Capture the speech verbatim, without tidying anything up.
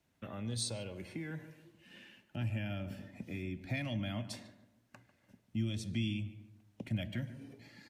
On this side over here, I have a panel mount U S B connector.